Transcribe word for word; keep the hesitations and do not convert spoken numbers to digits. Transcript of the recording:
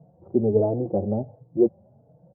की निगरानी करना ये